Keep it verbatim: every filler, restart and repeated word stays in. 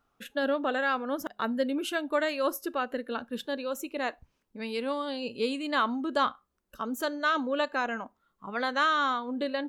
கிருஷ்ணரும் பலராமனும் அந்த நிமிஷம் கூட யோசித்து பார்த்துருக்கலாம். கிருஷ்ணர் யோசிக்கிறார், இவன் எறும் எய்தின அம்பு தான், கம்சன்னா மூல காரணம், அவனை தான் உண்டு இல்லைன்னு